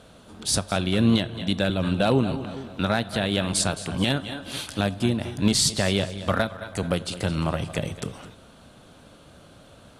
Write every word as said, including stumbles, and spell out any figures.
sekaliannya di dalam daun neraca yang satunya lagi nih niscaya berat kebajikan mereka itu.